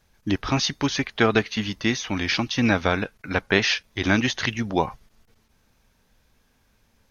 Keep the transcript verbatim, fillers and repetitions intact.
Les principaux secteurs d'activité sont les chantiers navals, la pêche et l'industrie du bois.